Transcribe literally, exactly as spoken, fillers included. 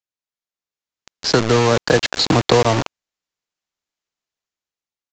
Садовая тачка с мотором.